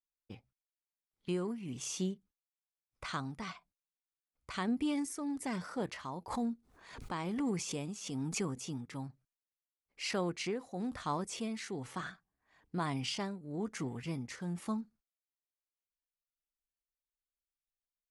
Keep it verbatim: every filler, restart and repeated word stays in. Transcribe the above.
刘禹锡，唐代。潭边松在鹤巢空，白露闲行就径中。手执红桃千树发，满山无主任春风。